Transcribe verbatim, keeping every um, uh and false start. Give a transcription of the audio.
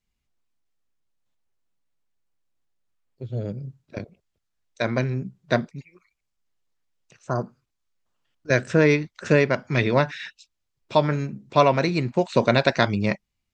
อือฮึ แต่ แต่มัน แต่ ครับ แต่เคย เคยแบบ หมายถึงว่า พอมัน พอเรามาได้ยินพวกโศกนาฏกรรม อย่างเงี้ย